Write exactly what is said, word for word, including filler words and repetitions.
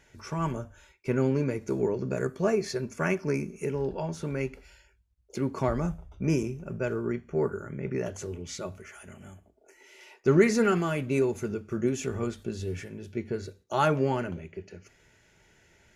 Trauma can only make the world a better place. And frankly, it'll also make, through karma, me a better reporter. And maybe that's a little selfish, I don't know. The reason I'm ideal for the producer-host position is because I want to make a difference.